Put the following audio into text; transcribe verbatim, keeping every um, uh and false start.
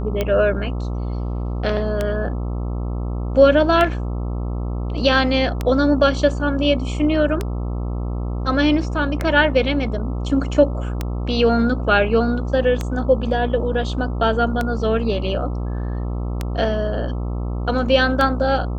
örgüleri örmek. Ee, bu aralar yani ona mı başlasam diye düşünüyorum. Ama henüz tam bir karar veremedim. Çünkü çok bir yoğunluk var. Yoğunluklar arasında hobilerle uğraşmak bazen bana zor geliyor. Ee, ama bir yandan da